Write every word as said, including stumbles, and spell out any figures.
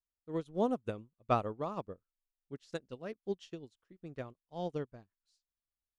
There was one of them about a robber, which sent delightful chills creeping down all their backs.